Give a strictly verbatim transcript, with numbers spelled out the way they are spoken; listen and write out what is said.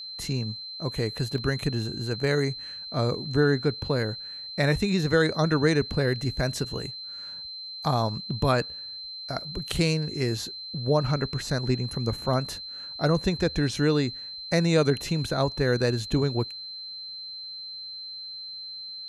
team. Okay, because DeBrincat is, is a very, uh, very good player. And I think he's a very underrated player defensively. Um, but, uh, but Kane is one hundred percent leading from the front. I don't think that there's really any other teams out there that is doing what